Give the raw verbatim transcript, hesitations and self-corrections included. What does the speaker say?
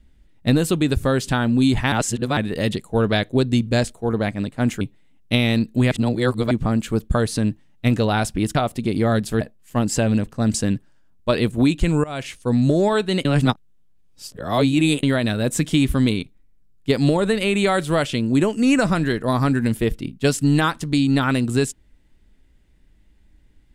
And this will be the first time we have a divided edge at quarterback with the best quarterback in the country. And we have no air punch with Person and Gillespie. It's tough to get yards for that front seven of Clemson. But if we can rush for more than... You're all eating at me right now. That's the key for me. Get more than eighty yards rushing. We don't need one hundred or one hundred fifty. Just not to be non-existent.